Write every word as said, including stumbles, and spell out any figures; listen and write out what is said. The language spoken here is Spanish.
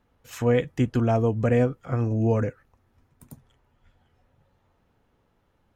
fue titulado Bread and Water.